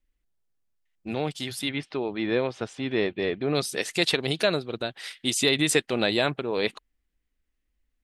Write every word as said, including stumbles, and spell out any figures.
No, es que yo sí he visto videos así de, de, de unos sketchers mexicanos, ¿verdad? Y sí, ahí dice Tonayán, pero es